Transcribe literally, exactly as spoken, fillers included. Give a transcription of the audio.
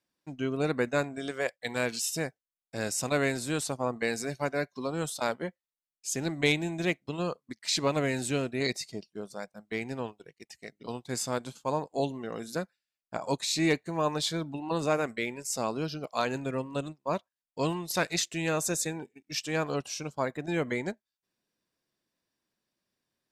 duyguları, beden dili ve enerjisi e, sana benziyorsa falan benzer ifadeler kullanıyorsa abi senin beynin direkt bunu bir kişi bana benziyor diye etiketliyor zaten. Beynin onu direkt etiketliyor. Onun tesadüf falan olmuyor o yüzden. Ya, o kişiyi yakın ve anlaşılır bulmanı zaten beynin sağlıyor. Çünkü aynı nöronların var. Onun sen iç dünyası senin iç dünyanın örtüşünü fark ediliyor beynin.